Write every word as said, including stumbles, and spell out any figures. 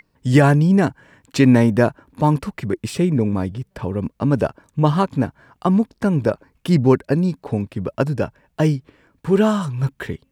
ꯌꯥꯟꯅꯤꯅ ꯆꯦꯟꯅꯥꯏꯗ ꯄꯥꯡꯊꯣꯛꯈꯤꯕ ꯏꯁꯩ-ꯅꯣꯡꯃꯥꯏꯒꯤ ꯊꯧꯔꯝ ꯑꯃꯗ ꯃꯍꯥꯛꯅ ꯑꯃꯨꯛꯇꯪꯗ ꯀꯤꯕꯣꯔꯗ ꯑꯅꯤ ꯈꯣꯡꯈꯤꯕ ꯑꯗꯨꯗ ꯑꯩ ꯄꯨꯔꯥ ꯉꯛꯈ꯭ꯔꯦ꯫